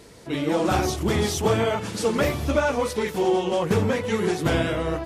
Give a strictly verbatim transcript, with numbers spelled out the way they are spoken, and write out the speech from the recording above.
Be your last, we swear, so make the bad horse gleeful, or he'll make you his mare.